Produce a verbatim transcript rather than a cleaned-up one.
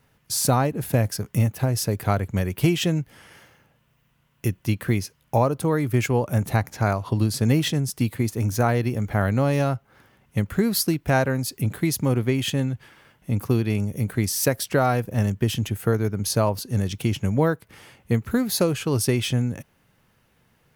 side effects of antipsychotic medication. It decreased auditory, visual, and tactile hallucinations, decreased anxiety and paranoia, improved sleep patterns, increased motivation, including increased sex drive and ambition to further themselves in education and work, improved socialization,